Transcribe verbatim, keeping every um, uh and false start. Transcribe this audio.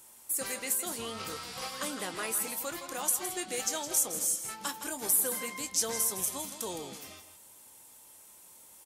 Seu bebê sorrindo, ainda mais se ele for o próximo bebê Johnson's. A promoção Bebê Johnson's voltou.